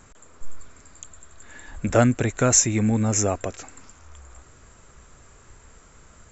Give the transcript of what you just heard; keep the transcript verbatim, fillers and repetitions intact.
дан приказ ему на запад.